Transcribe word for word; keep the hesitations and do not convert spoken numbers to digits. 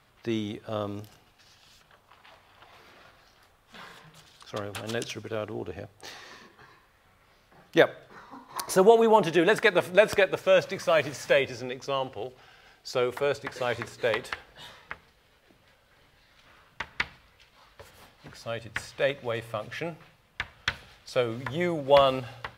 the, um, sorry, my notes are a bit out of order here. Yeah, so what we want to do, let's get the, let's get the first excited state as an example. So first excited state, excited state wave function. So U one